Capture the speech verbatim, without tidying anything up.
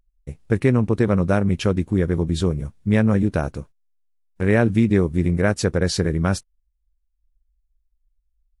E, perché non potevano darmi ciò di cui avevo bisogno, mi hanno aiutato. Real Video vi ringrazia per essere rimasti